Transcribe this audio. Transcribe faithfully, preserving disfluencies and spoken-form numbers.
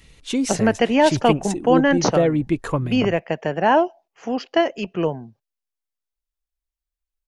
Els materials que el componen són vidre catedral, fusta i plom.